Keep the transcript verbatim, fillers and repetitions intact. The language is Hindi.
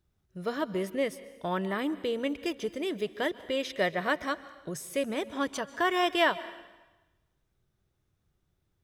वह बिज़नेस ऑनलाइन पेमेंट के जितने विकल्प पेश कर रहा था उससे मैं भौंचक्का रह गया।